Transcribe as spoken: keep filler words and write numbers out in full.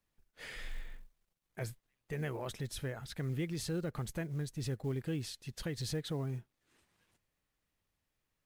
Altså, den er jo også lidt svær. Skal man virkelig sidde der konstant, mens de ser Gurli Gris, de tre til seks-årige?